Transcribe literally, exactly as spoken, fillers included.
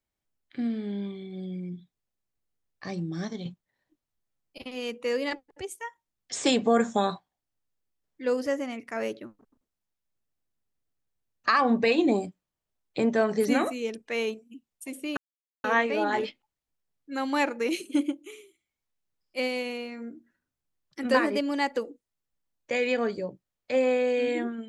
Mm, Ay, madre. Eh, ¿te doy una pista? Sí, porfa. Lo usas en el cabello. Ah, un peine. Entonces, Sí, ¿no? sí, el peine. Sí, sí, el Ay, peine. vale. No muerde. Eh, entonces Vale, dime una tú. te digo yo. Eh, Ujú.